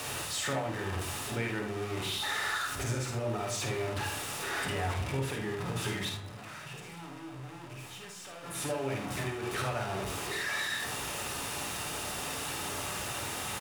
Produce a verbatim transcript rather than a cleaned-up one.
stronger later in the week, because this will not stand. Yeah, we'll figure, we'll figure something. Just start flowing, and it would cut out.